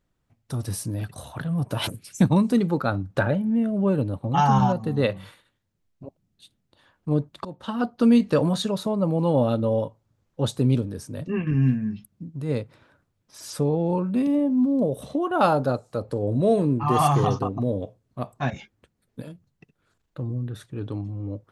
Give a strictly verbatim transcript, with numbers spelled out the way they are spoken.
とですね、これも大、本当に僕は題名を覚えるの本当苦手で、あもう、もうこうパーッと見て面白そうなものをあの押してみるんですね。ー、うんうん。で、それもホラーだったと思うんですけれどあも、あ、あ、はい。ね、と思うんですけれども、